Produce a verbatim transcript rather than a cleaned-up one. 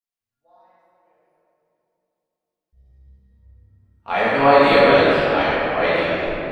I have no idea, Reg. I have no idea.